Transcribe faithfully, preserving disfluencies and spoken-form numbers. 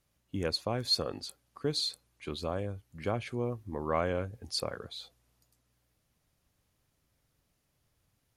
He has five sons: Chris, Josiah, Joshua, Moriah, and Cyrus.